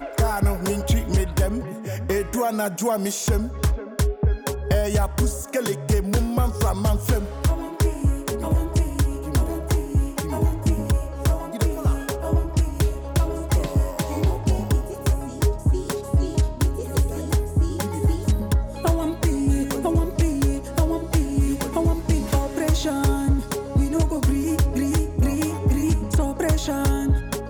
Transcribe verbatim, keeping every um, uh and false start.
Kano minchi me dem, e douana joa mi shem. E ya puskele ke mumman from man fem.